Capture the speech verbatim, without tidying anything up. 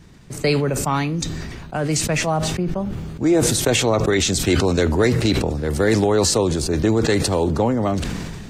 if they were to find uh, these special ops people? We have special operations people, and they're great people. They're very loyal soldiers. They do what they're told, going around